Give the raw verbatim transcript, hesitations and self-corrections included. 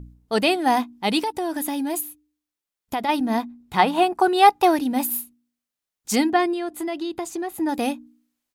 お電話ありがとうございます。ただいま大変混み合っております。順番におつなぎいたしますので、